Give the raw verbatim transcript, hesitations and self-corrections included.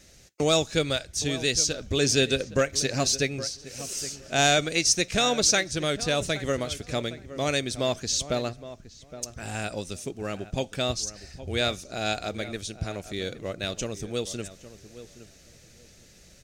Welcome to Welcome this uh, Blizzard to this, uh, Brexit Hustings. Brexit Hustings. Um, it's the Karma Sanctum Hotel. Thank you very much for coming. My name is Marcus Speller uh, of the Football Ramble podcast. We have uh, a magnificent panel for you right now. Jonathan Wilson of